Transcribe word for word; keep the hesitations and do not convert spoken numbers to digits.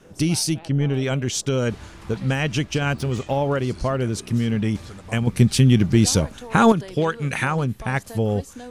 D C community understood that Magic Johnson was already a part of this community and will continue to be so. How important, how impactful